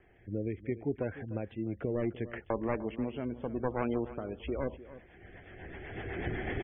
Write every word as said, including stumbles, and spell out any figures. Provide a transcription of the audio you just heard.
W Nowych Piekutach Maciej Mikołajczyk. Odległość możemy sobie dowolnie ustawiać i od